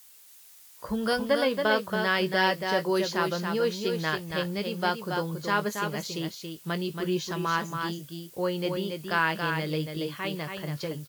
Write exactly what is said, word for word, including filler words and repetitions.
ꯈꯨꯡꯒꯪꯗ ꯂꯩꯕ ꯈꯨꯟꯅꯥꯏꯗ ꯖꯒꯣꯏ ꯁꯥꯕ ꯃꯤꯑꯣꯏꯁꯤꯡꯅ ꯊꯦꯡꯅꯔꯤꯕ ꯈꯨꯗꯣꯡꯆꯥꯕꯁꯤꯡ ꯑꯁꯤ ꯃꯅꯤꯄꯨꯔꯤ ꯁꯃꯥꯖꯒꯤ ꯑꯣꯏꯅꯗꯤ ꯀꯥ ꯍꯦꯟꯅ ꯂꯩꯇꯦ ꯍꯥꯏꯅ ꯈꯟꯖꯩ꯫